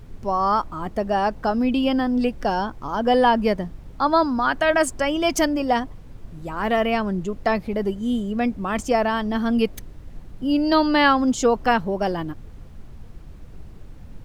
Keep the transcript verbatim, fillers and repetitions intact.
ಪಾ ಆತಗ ಕಮಿಡಿಯನ್ ಅನ್ಲಿಕ್ಕ ಆಗಲ್ಲಾಗ್ಯದ. ಅವ ಮಾತಾಡ ಸ್ಟೈಲೇ ಛಂದಿಲ್ಲ. ಯಾರರೇ ಅವನ್ ಜುಟ್ಟಾಗ್ ಹಿಡದ್ ಈ ಈವೆಂಟ್ ಮಾಡ್ಸ್ಯಾರ ಅನ್ನ ಹಂಗಿತ್. ಇನ್ನೊಮ್ಮೆ ಅವನ್ ಶೋಕ್ಕ ಹೋಗಲ್ಲ ನಾ.